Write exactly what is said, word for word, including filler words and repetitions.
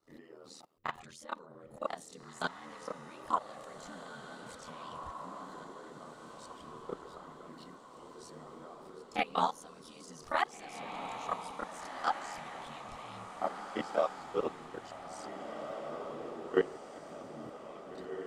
After several requests to resign, there's a recall effort to remove Tate. Tate also accused his predecessor of Charles Preston of the smear campaign.